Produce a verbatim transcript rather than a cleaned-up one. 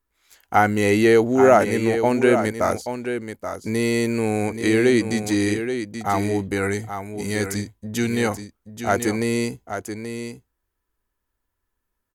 àmì ẹ̀yẹ wúrà nínú hundred meters nínú eré ìdíje àwọn obìnrin ìyẹn ti junior àti ní